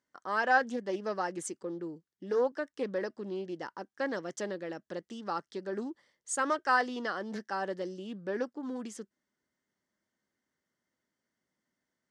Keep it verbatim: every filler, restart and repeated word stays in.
ಆರಾಧ್ಯ ದೈವವಾಗಿಸಿಕೊಂಡು ಲೋಕಕ್ಕೆ ಬೆಳಕು ನೀಡಿದ ಅಕ್ಕನ ವಚನಗಳ ಪ್ರತಿ ವಾಕ್ಯಗಳೂ ಸಮಕಾಲೀನ ಅಂಧಕಾರದಲ್ಲಿ ಬೆಳಕು ಮೂಡಿಸುತ್ತವೆ.